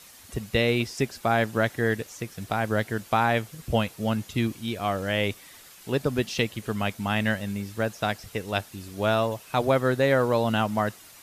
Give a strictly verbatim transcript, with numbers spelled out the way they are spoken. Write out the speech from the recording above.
today. six five record, six and five record, five point one two E R A. Little bit shaky for Mike Minor, and these Red Sox hit lefties well. However, they are rolling out Mart